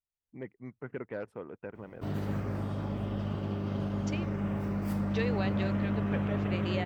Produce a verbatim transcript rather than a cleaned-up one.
Me, me prefiero quedar solo eternamente. Sí, yo igual, yo creo que pre- preferiría